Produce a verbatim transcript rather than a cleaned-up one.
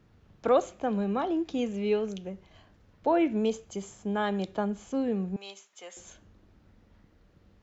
Просто мы маленькие звезды. Пой вместе с нами, танцуем вместе с...